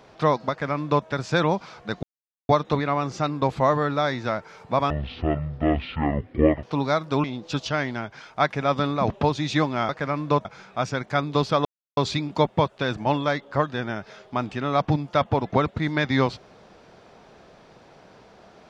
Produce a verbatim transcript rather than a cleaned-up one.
truck. Va quedando tercero. De cuarto viene avanzando Farber Liza. Va avanzando hacia el cuarto lugar de Incho China. Ha quedado en la oposición. Va quedando acercándose a los los cinco postes. Moonlight Garden mantiene la punta por cuerpo y medios.